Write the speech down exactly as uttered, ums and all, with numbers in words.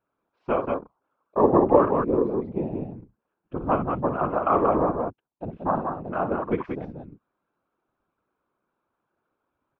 So, overboard goes again, to hunt for another Ararat, and find another quick fix.